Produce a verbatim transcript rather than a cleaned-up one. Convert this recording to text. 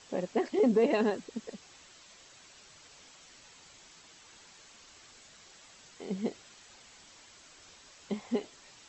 Fuertemente llamativo.